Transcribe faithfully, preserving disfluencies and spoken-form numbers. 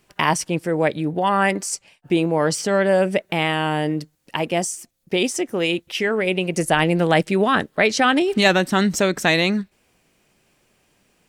asking for what you want, being more assertive, and I guess basically curating and designing the life you want. Right, Shani? Yeah, that sounds so exciting.